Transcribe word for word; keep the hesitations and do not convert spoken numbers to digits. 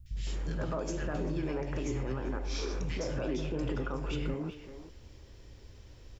about Islam, even like Hadith and whatnot. That's what we came to the conclusion.